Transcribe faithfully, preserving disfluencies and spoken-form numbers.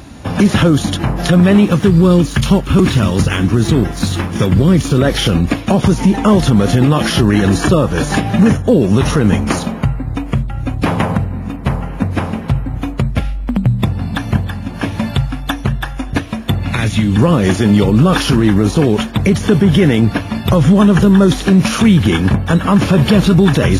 is host to many of the world's top hotels and resorts. The wide selection offers the ultimate in luxury and service with all the trimmings. As you rise in your luxury resort, it's the beginning of one of the most intriguing and unforgettable days